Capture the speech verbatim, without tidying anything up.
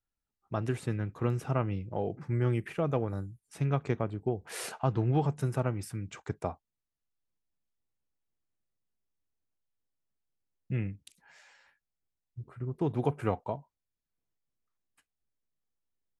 만들 수 있는 그런 사람이 어, 분명히 필요하다고 난 생각해가지고 아, 농부 같은 사람이 있으면 좋겠다. 음. 그리고 또 누가 필요할까?